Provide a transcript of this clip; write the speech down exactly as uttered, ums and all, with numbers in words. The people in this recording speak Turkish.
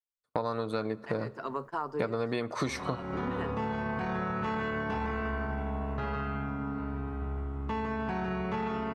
falan özellikle. Evet, avokado. Ya da ne bileyim kuşku.